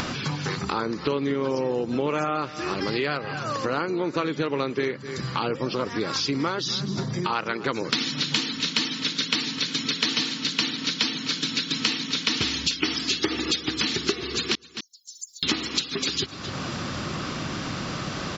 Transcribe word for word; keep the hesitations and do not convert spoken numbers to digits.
Antonio Mora al manillar, Fran González al volante, Alfonso García. Sin más, arrancamos.